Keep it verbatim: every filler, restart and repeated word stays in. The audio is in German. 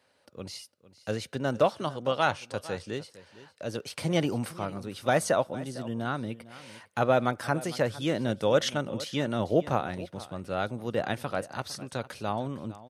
Und ich, also ich bin dann doch noch überrascht tatsächlich. Also ich kenne ja die Umfragen, also ich weiß ja auch um diese Dynamik, aber man kann sich ja hier in Deutschland und hier in Europa eigentlich, muss man sagen, wo der einfach als absoluter Clown und